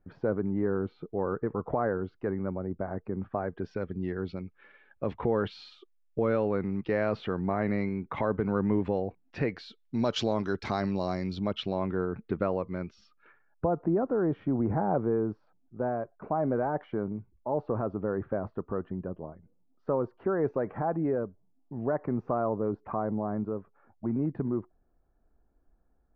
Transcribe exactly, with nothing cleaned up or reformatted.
seven years, or it requires getting the money back in five to seven years. And of course, oil and gas or mining, carbon removal takes much longer timelines, much longer developments. But the other issue we have is that climate action also has a very fast approaching deadline. So I was curious, like, how do you reconcile those timelines of we need to move